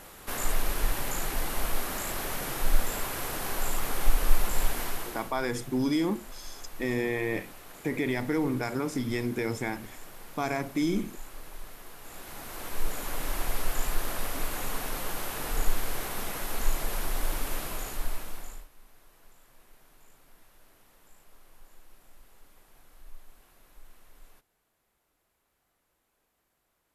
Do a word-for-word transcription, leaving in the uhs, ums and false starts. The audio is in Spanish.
Etapa de estudio, eh, te quería preguntar lo siguiente, o sea, para ti,